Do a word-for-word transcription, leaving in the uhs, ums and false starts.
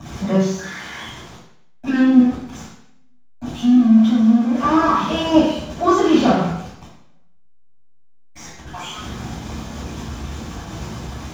Terus ah eh 옷을 입혀.